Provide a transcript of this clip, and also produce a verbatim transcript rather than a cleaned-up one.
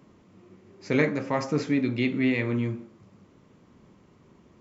select the fastest way to Gateway Avenue